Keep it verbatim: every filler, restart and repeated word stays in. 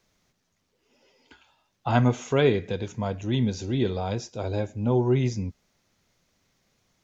I'm afraid that if my dream is realized, I'll have no reason